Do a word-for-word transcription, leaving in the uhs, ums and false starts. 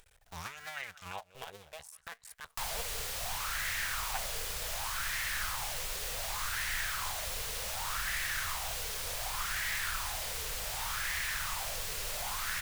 上野駅のマイベストスポット。